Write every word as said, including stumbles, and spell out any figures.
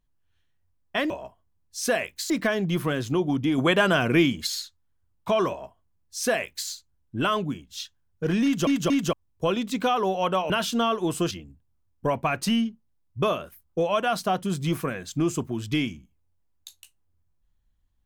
Any sex, any kind difference no go dey whether na race, color, sex, language, religion, religion, political or other national or social, property, birth, or other status difference no suppose dey.